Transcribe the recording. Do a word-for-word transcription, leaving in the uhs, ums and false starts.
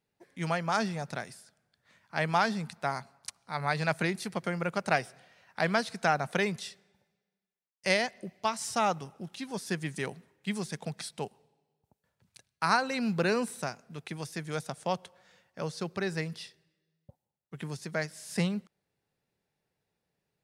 e uma imagem atrás. A imagem que está, a imagem na frente e o papel em branco atrás. A imagem que está na frente é o passado, o que você viveu, o que você conquistou. A lembrança do que você viu essa foto é o seu presente, porque você vai sempre